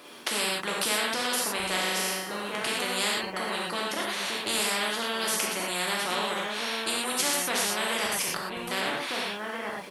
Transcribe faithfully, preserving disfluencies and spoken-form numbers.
que bloquearon todos los comentarios que tenían como en contra y dejaron solo los que tenían a favor. Y muchas personas de las que comentaron